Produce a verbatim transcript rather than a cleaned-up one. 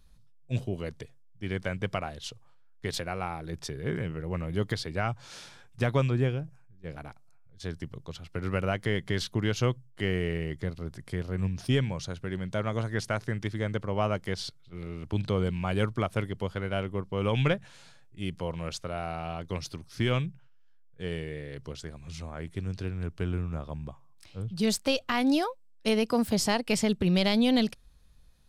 un juguete directamente para eso, que será la leche, ¿eh? Pero bueno, yo qué sé, ya, ya cuando llegue, llegará ese tipo de cosas. Pero es verdad que, que es curioso que, que, que renunciemos a experimentar una cosa que está científicamente probada, que es el punto de mayor placer que puede generar el cuerpo del hombre, y por nuestra construcción, eh, pues digamos, no, hay que no entrar en el pelo en una gamba, ¿sabes? Yo este año he de confesar que es el primer año en el que